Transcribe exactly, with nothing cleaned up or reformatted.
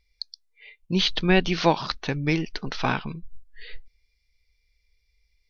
nicht mehr die Worte mild und warm,